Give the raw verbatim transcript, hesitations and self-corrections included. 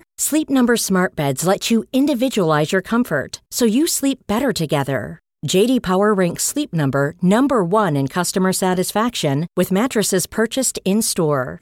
Sleep Number Smart Beds let you individualize your comfort so you sleep better together. J D Power ranks Sleep Number number one in customer satisfaction with mattresses purchased in-store.